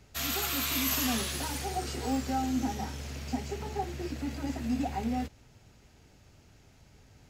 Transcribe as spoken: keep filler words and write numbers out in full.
우선 육십이 채널입니다. 성북시 오정 단아. 자, 출국 홈페이지를 통해서 미리 알려